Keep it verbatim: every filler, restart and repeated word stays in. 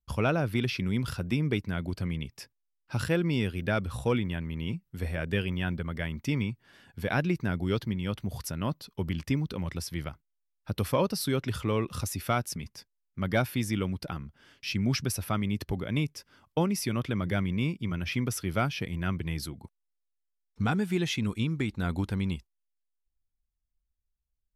יכולה להביא לשינויים חדים בהתנהגות המינית. החל מירידה בכל עניין מיני והיעדר עניין במגע אינטימי, ועד להתנהגויות מיניות מוחצנות או בלתי מותאמות לסביבה. התופעות עשויות לכלול חשיפה עצמית, מגע פיזי לא מותאם, שימוש בשפה מינית פוגענית, או ניסיונות למגע מיני עם אנשים בסביבה שאינם בני זוג. מה מביא לשינויים בהתנהגות המינית?